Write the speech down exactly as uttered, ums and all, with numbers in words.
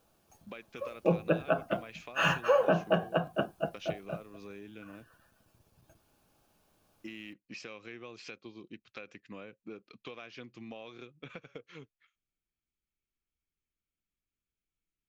vai tentar entrar na água, que é mais fácil, para cheio de árvores a ilha, não é? E isto é horrível, isto é tudo hipotético, não é? Toda a gente morre.